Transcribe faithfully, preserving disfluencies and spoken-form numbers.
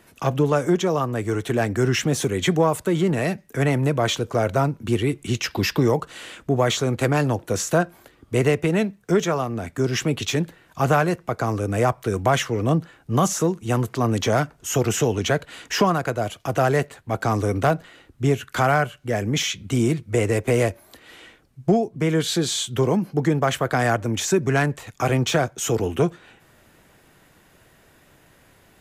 Abdullah Öcalan'la yürütülen görüşme süreci bu hafta yine önemli başlıklardan biri, hiç kuşku yok. Bu başlığın temel noktası da B D P'nin Öcalan'la görüşmek için Adalet Bakanlığı'na yaptığı başvurunun nasıl yanıtlanacağı sorusu olacak. Şu ana kadar Adalet Bakanlığı'ndan bir karar gelmiş değil B D P'ye. Bu belirsiz durum bugün Başbakan Yardımcısı Bülent Arınç'a soruldu.